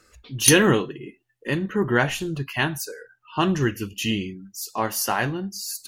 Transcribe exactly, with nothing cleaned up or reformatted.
Generally, in progression to cancer, hundreds of genes are silenced